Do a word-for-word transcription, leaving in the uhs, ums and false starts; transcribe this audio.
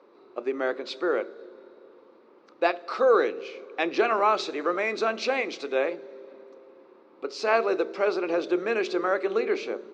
of the American spirit. That courage and generosity remains unchanged today. But sadly, the president has diminished American leadership.